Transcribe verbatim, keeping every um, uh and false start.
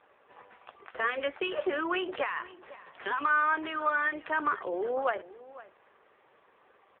Time to see who we got. Come on, new one. Come on. Oh, I